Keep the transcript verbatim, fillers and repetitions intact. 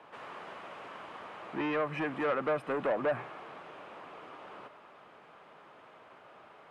Vi har försökt göra det bästa utav det.